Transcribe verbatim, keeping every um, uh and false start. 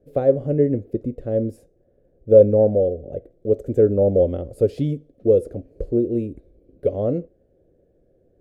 five hundred fifty times the normal, like what's considered normal amount. So she was completely gone.